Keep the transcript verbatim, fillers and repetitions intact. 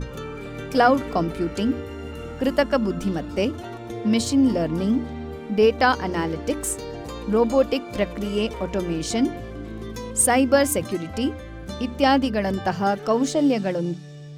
cloud computing, ಕೃತಕ ಬುದ್ಧಿಮತ್ತೆ, machine learning, data analytics, robotic ಪ್ರಕ್ರಿಯೆ ಆಟೋಮೇಷನ್, ಸೈಬರ್ ಸೆಕ್ಯುರಿಟಿ ಇತ್ಯಾದಿಗಳಂತಹ ಕೌಶಲ್ಯಗಳನ್ನು